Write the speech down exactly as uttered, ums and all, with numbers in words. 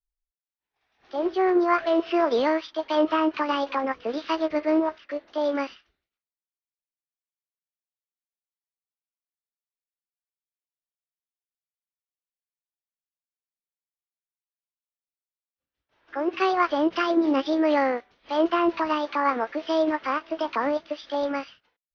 現状にはフェンスを利用してペンダントライトの吊り下げ部分を作っています。今回は全体に馴染むよう、ペンダントライトは木製のパーツで統一しています。